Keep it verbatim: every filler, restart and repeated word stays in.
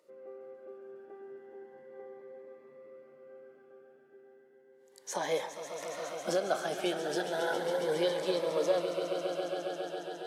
صحيح، ما زلنا خايفين وما زلنا نزيل الجين وما زال